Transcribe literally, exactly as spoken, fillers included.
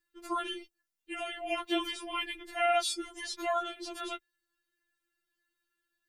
It's funny, you know, you walk down these winding paths through these gardens and there's a